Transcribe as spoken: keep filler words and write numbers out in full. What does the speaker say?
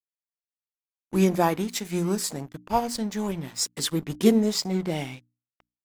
We invite each of you listening to pause and join us as we begin this new day.